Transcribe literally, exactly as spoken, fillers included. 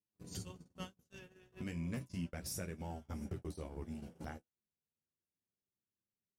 منتی بر سر ما هم بگذاری بد.